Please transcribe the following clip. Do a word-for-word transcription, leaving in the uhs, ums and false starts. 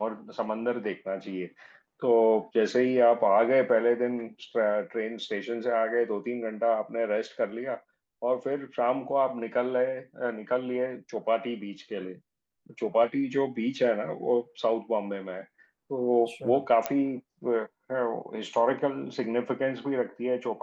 और समंदर देखना चाहिए। तो जैसे ही आप आ गए, पहले दिन ट्रेन स्टेशन से आ गए, दो तीन घंटा आपने रेस्ट कर लिया और फिर शाम को आप निकल रहे निकल लिए चौपाटी बीच के लिए। चौपाटी जो बीच है ना वो साउथ बॉम्बे में है, तो वो काफी हिस्टोरिकल सिग्निफिकेंस भी रखती है। चौपाटी